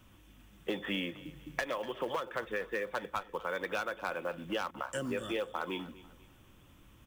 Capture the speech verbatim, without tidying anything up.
Inti, and almost one country say, find the passport and the Ghana card and the Yama, yes, family.